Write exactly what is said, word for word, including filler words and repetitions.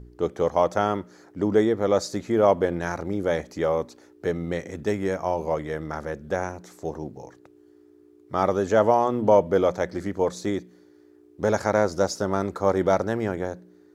دکتر حاتم لوله پلاستیکی را به نرمی و احتیاط به معده آقای مودت فرو برد. مرد جوان با بلا تکلیفی پرسید: بالاخره از دست من کاری بر نمی آید؟